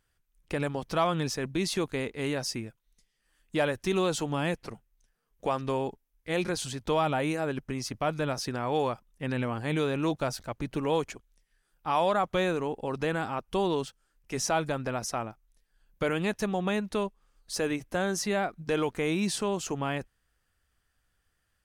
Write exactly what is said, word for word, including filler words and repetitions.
que le mostraban el servicio que ella hacía. Y al estilo de su maestro, cuando él resucitó a la hija del principal de la sinagoga en el Evangelio de Lucas capítulo ocho, ahora Pedro ordena a todos que salgan de la sala. Pero en este momento se distancia de lo que hizo su maestro.